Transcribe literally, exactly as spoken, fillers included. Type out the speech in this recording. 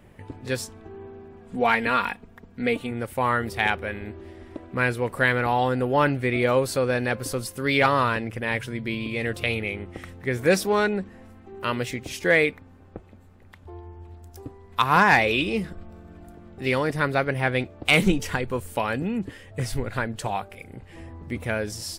just, why not? Making the farms happen. Might as well cram it all into one video, so then episodes three on can actually be entertaining. Because this one, I'm gonna shoot you straight. I... The only times I've been having any type of fun is when I'm talking. Because